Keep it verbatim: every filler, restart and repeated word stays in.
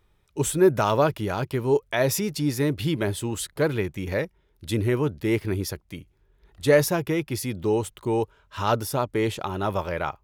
اس نے دعویٰ کیا کہ وہ ایسی چیزیں بھی محسوس کر لیتی ہے جنہیں وہ دیکھ نہیں سکتی، جیسا کہ کسی دوست کو حادثہ پیش آنا وغیرہ۔